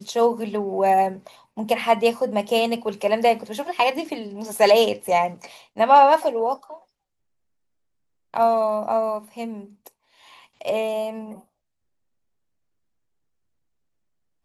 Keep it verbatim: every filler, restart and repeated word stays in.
الشغل وممكن حد ياخد مكانك والكلام ده، يعني كنت بشوف الحاجات دي في المسلسلات يعني. انما بقى في الواقع. اه اه فهمت. أم،